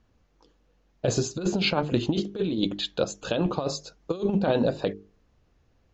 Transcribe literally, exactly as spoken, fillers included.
Es ist wissenschaftlich nicht belegt, dass Trennkost irgendeinen Effekt